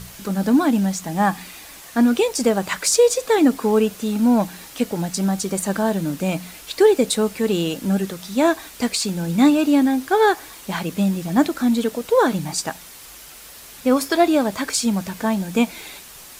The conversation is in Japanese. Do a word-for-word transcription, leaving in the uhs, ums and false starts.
ことなどもありましたが、あの現地ではタクシー自体のクオリティも結構まちまちで差があるので、一人で長距離乗るときやタクシーのいないエリアなんかはやはり便利だなと感じることはありました。で、オーストラリアはタクシーも高いので、